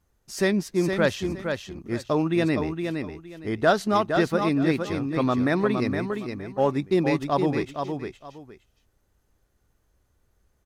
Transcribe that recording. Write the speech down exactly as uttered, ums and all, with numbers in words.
Sense impression, impression is only an image. Only an image. It does not it does differ, not in, differ nature in nature from a memory, from a memory image, image or the image, or the of, image a of a wish.